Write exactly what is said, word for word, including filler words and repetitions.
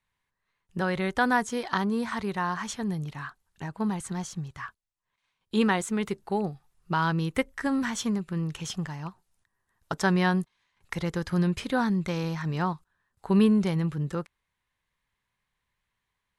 너희를 떠나지 아니하리라 하셨느니라 라고 말씀하십니다. 이 말씀을 듣고 마음이 뜨끔하시는 분 계신가요? 어쩌면 그래도 돈은 필요한데 하며 고민되는 분도